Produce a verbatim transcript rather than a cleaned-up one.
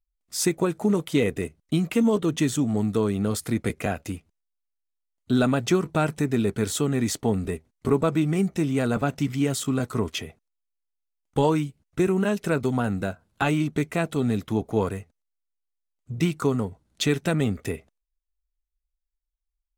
Se qualcuno chiede, in che modo Gesù mondò i nostri peccati? La maggior parte delle persone risponde, probabilmente li ha lavati via sulla croce. Poi, per un'altra domanda, hai il peccato nel tuo cuore? Dicono, certamente.